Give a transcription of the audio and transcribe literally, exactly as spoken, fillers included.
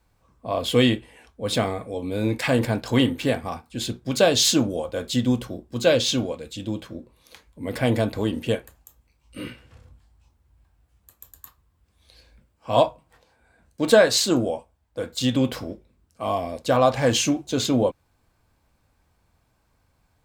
啊，所以我想我们看一看投影片哈，就是不再是我的基督徒，不再是我的基督徒。我们看一看投影片。好，不再是我的基督徒啊，加拉太书，这是我